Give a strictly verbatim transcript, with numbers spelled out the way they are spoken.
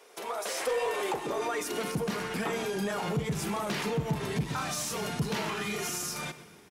My story, my life's been full of pain. Now where's my glory? I so glorious.